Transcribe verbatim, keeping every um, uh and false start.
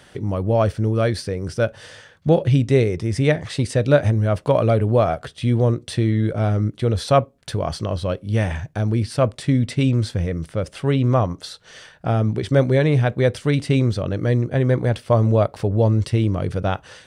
my wife and all those things, that what he did is he actually said, look, Henry, I've got a load of work. Do you want to, um, do you want to sub to us? And I was like, yeah. And we subbed two teams for him for three months, um, which meant we only had, we had three teams on. It only meant we had to find work for one team over that